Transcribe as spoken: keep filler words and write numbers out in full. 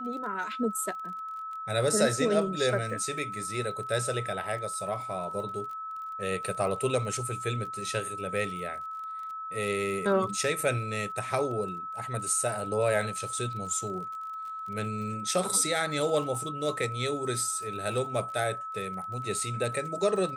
ليه مع احمد السقا. انا بس كان عايزين اسمه ايه مش قبل ما فاكره. نسيب الجزيرة كنت عايز اسألك على حاجة الصراحة برضو. آه، كانت على طول لما اشوف الفيلم تشغل بالي يعني. آه، انت اه. شايفة ان تحول احمد السقا اللي هو يعني في شخصية منصور من اه. شخص يعني هو المفروض ان هو كان يورث الهلمة بتاعت محمود ياسين، ده كان مجرد